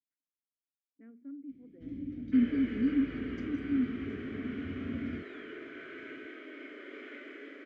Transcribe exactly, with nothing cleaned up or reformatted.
Now, some people did.